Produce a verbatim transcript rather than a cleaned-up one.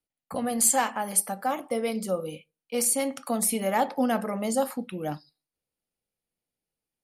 Començà a destacar de ben jove, essent considerat una promesa futura.